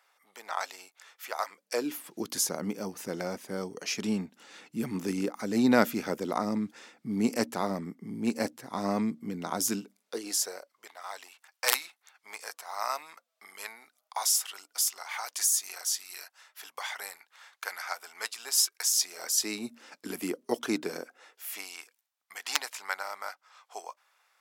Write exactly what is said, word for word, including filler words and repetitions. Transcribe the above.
بن علي في عام ألف وتسعمائة وثلاثة وعشرين. يمضي علينا في هذا العام مئة عام مئة عام من عزل عيسى بن علي، أي مئة عام من عصر الإصلاحات السياسية في البحرين. كان هذا المجلس السياسي الذي عقد في مدينة المنامة هو